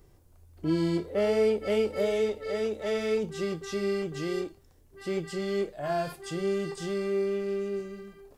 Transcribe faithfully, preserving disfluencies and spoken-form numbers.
E A A A A A G G G G G F G G.